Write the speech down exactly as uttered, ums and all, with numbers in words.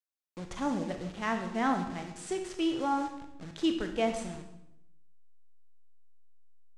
We'll tell her that we have a valentine six feet long and keep her guessing.